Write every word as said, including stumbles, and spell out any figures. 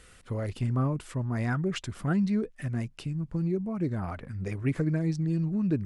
So I came out from my ambush to find you, and I came upon your bodyguard, and they recognized me and wounded me.